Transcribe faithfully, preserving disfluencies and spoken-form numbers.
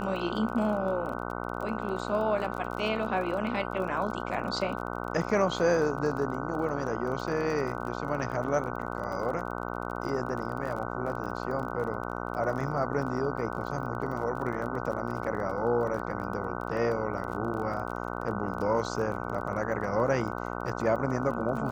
automovilismo o incluso la parte de los aviones, aeronáutica, no sé. Es que no sé, desde niño, bueno, mira, yo sé, yo sé manejar la retroexcavadora y desde niño me llamó por la atención, pero ahora mismo he aprendido que hay cosas mucho mejor. Por ejemplo, está la mini cargadora, el camión de volteo, la grúa, el bulldozer, la pala cargadora, y estoy aprendiendo cómo funciona